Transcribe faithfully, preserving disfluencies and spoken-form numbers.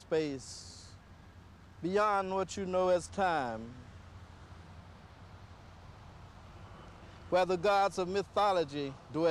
space beyond what you know as time, where the gods of mythology dwell.